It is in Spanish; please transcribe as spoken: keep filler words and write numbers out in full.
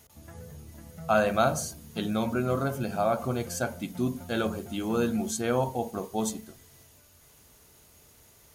Además, el nombre no reflejaba con exactitud el objetivo del museo o propósito.